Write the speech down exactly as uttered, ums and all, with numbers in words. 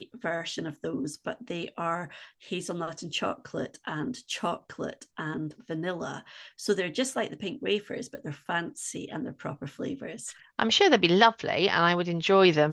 version of those, but they are hazelnut and chocolate and chocolate and vanilla. So they're just like the pink wafers, but they're fancy and they're proper flavours. I'm sure they'd be lovely and I would enjoy them.